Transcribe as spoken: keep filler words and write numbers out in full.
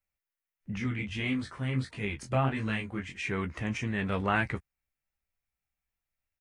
Judy James claims Kate's body language showed tension and a lack of